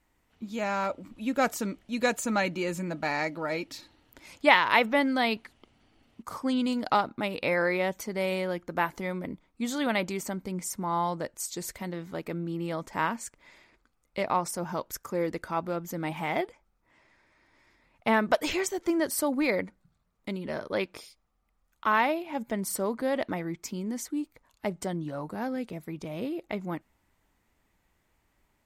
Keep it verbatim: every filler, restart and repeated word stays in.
Yeah, you got some you got some ideas in the bag, right? Yeah, I've been like cleaning up my area today, like the bathroom, and usually when I do something small that's just kind of like a menial task, it also helps clear the cobwebs in my head. And but here's the thing that's so weird, Anita, like I have been so good at my routine this week. I've done yoga like every day. I went